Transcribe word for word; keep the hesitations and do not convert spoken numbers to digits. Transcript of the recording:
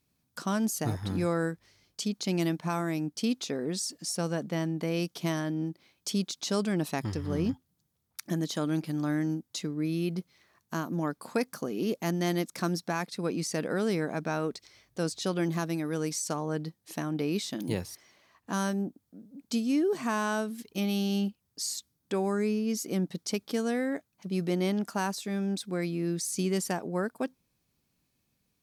concept. Mm-hmm. You're teaching and empowering teachers so that then they can teach children effectively, mm-hmm. and the children can learn to read uh, more quickly. And then it comes back to what you said earlier about those children having a really solid foundation. Yes. Um, do you have any stories in particular? Have you been in classrooms where you see this at work? What